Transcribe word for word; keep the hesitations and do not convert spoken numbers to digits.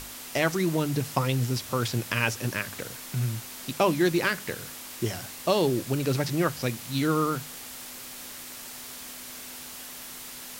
everyone defines this person as an actor. Mm-hmm. He, oh, you're the actor. Yeah. Oh, when he goes back to New York, it's like, you're